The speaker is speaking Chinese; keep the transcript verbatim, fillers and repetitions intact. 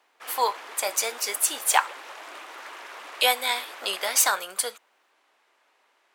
父在争执计较。原来女的想您这